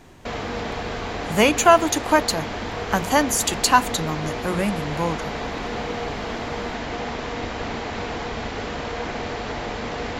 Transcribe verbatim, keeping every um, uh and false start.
They travelled to Quetta and thence to Taftan on the Iranian border.